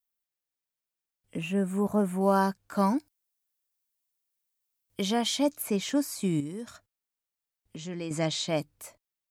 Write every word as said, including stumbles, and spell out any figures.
Je vous revois quand? J'achète ces chaussures. Je les achète.